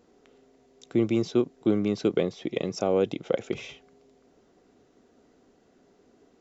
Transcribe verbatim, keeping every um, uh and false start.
Green Bean Soup Green Bean Soup and Sweet and Sour Deep Fried Fish